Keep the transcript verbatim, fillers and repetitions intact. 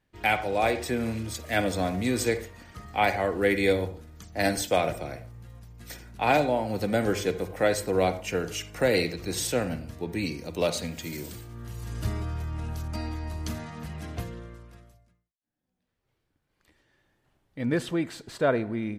Apple iTunes, Amazon Music, iHeartRadio, and Spotify. I, along with the membership of Christ the Rock Church, pray that this sermon will be a blessing to you. In this week's study, we